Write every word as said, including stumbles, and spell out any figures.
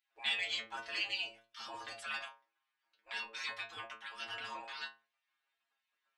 నేను ఈ బదిలీని ఆమోదించలేదు. నేను భయపెట్టు ప్రమాదంలో ఉన్నా